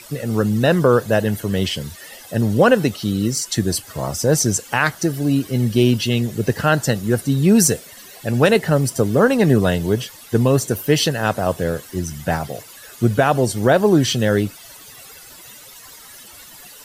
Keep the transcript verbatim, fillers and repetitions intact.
and remember that information. And one of the keys to this process is actively engaging with the content. You have to use it. And when it comes to learning a new language, the most efficient app out there is Babbel. With Babbel's revolutionary